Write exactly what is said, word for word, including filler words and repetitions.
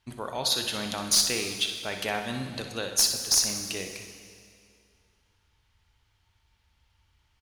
and were also joined on stage by Gavin DeBlitz at the same gig.